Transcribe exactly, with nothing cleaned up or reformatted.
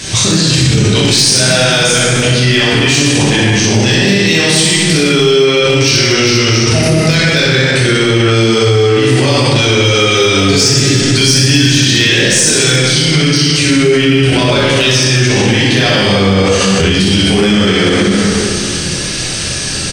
Donc ça, ça compliquait un peu les choses pour le début de journée. Et ensuite, euh, donc je, je, je prends contact avec euh, le livreur de, de, C D, de C D de G G L S euh, qui me dit qu'il ne pourra pas livrer les C D aujourd'hui car euh, il y a des problèmes avec eux.